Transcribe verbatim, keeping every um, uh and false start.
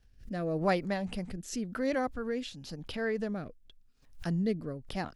Now a white man can conceive great operations and carry them out. A Negro can't.